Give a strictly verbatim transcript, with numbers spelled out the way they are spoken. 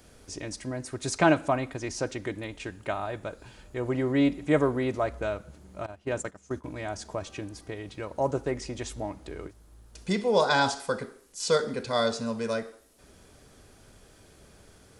instruments, which is kind of funny because he's such a good-natured guy. But you know, when you read, if you ever read like the, uh, he has like a frequently asked questions page. You know, all the things he just won't do. People will ask for certain guitars, and he'll be like,